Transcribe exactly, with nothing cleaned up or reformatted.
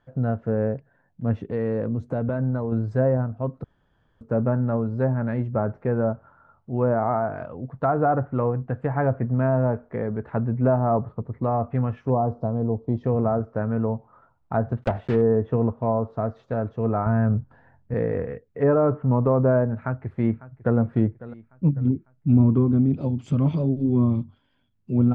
احنا في مش... آه، مستقبلنا، وازاي هنحط مستقبلنا، وازاي هنعيش بعد كده. وع... وكنت عايز اعرف لو انت في حاجة في دماغك آه، بتحدد لها وبتخطط لها، في مشروع عايز تعمله، في شغل عايز تعمله، عايز تفتح ش... شغل خاص، عايز تشتغل شغل عام. آه، ايه رأيك في الموضوع ده؟ نحكي فيه، نتكلم فيه. الموضوع جميل أوي بصراحة و... واللي